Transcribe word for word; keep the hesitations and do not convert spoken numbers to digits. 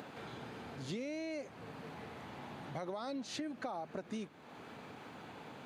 ये भगवान शिव का प्रतीक